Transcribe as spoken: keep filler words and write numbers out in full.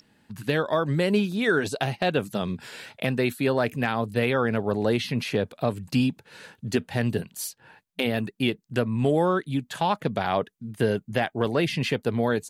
there are many years ahead of them, and they feel like now they are in a relationship of deep dependence. And it, the more you talk about the that relationship, the more it's